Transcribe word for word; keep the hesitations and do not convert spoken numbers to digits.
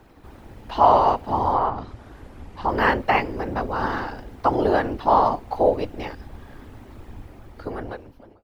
พอพอพองานแต่งมันแบบว่าต้องเลื่อนพอโควิดเนี่ยคือมันเหมือน